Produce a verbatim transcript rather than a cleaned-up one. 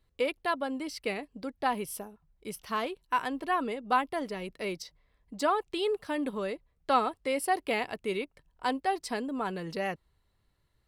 एकटा बन्दिशकेँ दूटा हिस्सा, स्थायी आ अन्तरा मे बाँटल जाइत अछि, जँ तीन खण्ड होय तँ तेसरकेँ अतिरिक्त, अन्तर छन्द मानल जायत।